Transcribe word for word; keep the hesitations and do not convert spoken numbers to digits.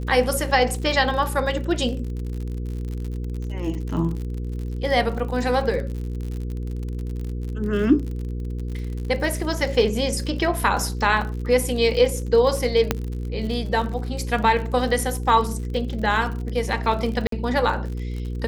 Aí você vai despejar numa forma de pudim. Certo. E leva pro congelador. Uhum. Depois que você fez isso, o que que eu faço, tá? Porque assim, esse doce, ele, ele dá um pouquinho de trabalho por causa dessas pausas que tem que dar, porque a calda tem que estar bem congelada. Então